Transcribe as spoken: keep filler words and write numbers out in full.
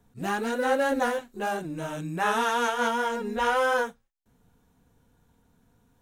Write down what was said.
Na na na na na na na na na.